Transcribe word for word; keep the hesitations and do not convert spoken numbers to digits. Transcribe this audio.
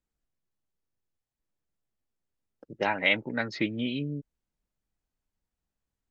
Thực ra là em cũng đang suy nghĩ